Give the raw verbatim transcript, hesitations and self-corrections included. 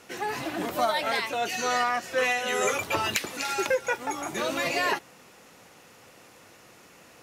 Like that. I touch myself. Oh my God.